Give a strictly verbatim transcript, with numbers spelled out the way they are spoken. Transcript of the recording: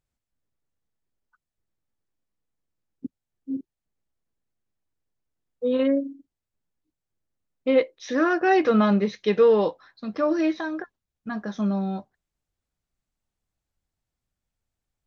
えーえ、ツアーガイドなんですけど、その京平さんが、なんかその、